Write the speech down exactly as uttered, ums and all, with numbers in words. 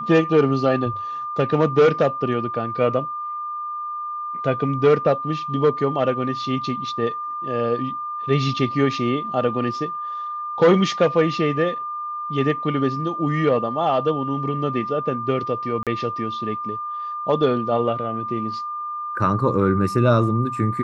direktörümüz aynen. Takıma dört attırıyordu kanka adam. Takım dört atmış. Bir bakıyorum Aragones şeyi çek işte e, reji çekiyor şeyi Aragones'i. Koymuş kafayı şeyde yedek kulübesinde uyuyor adam. Ha, adam onun umurunda değil. Zaten dört atıyor, beş atıyor sürekli. O da öldü Allah rahmet eylesin. Kanka ölmesi lazımdı çünkü